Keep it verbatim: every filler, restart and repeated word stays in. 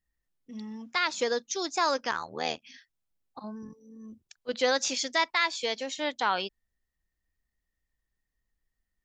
嗯，大学的助教的岗位，嗯，我觉得其实，在大学就是找一